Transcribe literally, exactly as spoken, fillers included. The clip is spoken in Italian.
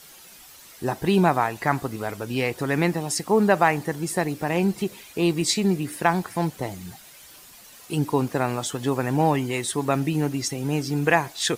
La prima va al campo di Barbabietole, mentre la seconda va a intervistare i parenti e i vicini di Frank Fontaine. Incontrano la sua giovane moglie e il suo bambino di sei mesi in braccio